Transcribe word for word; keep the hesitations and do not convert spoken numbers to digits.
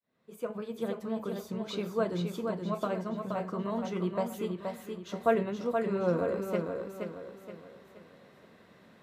Et c'est envoyé directement au Colissimo chez vous à domicile. Donc moi par exemple, ma commande, je l'ai passée, je crois, le même jour que celle.